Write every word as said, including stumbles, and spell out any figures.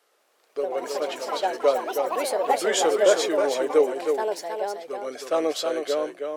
د افغانستان د دوی سره داسې ومعاهده وکړي د افغانستان همسایګان